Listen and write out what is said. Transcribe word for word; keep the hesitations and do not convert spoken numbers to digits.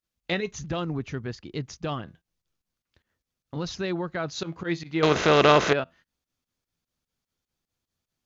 And it's done with Trubisky. It's done. Unless they work out some crazy deal with Philadelphia.